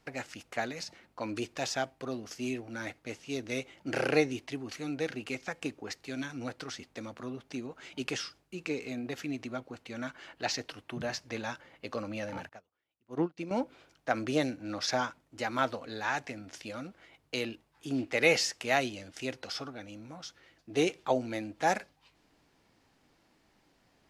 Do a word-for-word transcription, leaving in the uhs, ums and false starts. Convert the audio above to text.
cargas fiscales con vistas a producir una especie de redistribución de riqueza que cuestiona nuestro sistema productivo y que, y que en definitiva cuestiona las estructuras de la economía de mercado. Y por último, también nos ha llamado la atención el interés que hay en ciertos organismos de aumentar